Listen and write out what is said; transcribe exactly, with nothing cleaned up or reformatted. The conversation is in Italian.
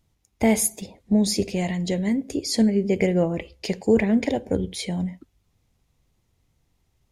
Testi, musiche e arrangiamenti sono di De Gregori, che cura anche la produzione.